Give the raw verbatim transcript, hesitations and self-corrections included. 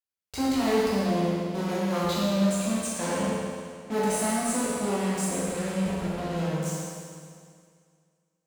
Too tired to leave, we lay watching the distant sky, where the silence of the clearings that bring the purple hills.